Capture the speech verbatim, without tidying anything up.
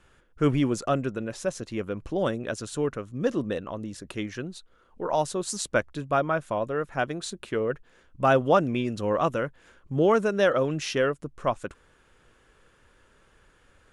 whom he was under the necessity of employing as a sort of middleman on these occasions, were also suspected by my father of having secured, by one means or other, more than their own share of the profit